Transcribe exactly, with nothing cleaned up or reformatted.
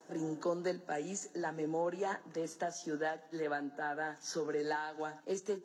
rincón del país la memoria de esta ciudad levantada sobre el agua. Este